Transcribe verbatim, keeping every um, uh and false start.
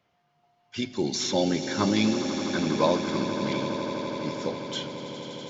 People saw me coming and welcomed me, he thought.